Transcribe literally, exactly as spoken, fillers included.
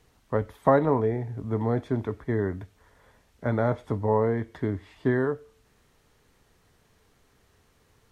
But finally the merchant appeared, and asked the boy to hear